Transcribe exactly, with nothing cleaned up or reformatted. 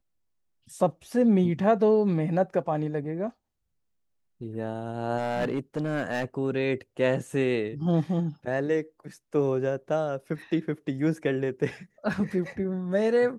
सबसे मीठा तो मेहनत का पानी लगेगा। यार इतना एक्यूरेट कैसे? हम्म हम्म। पहले कुछ तो हो जाता, फिफ्टी फिफ्टी यूज कर लेते। फिफ्टी मेरे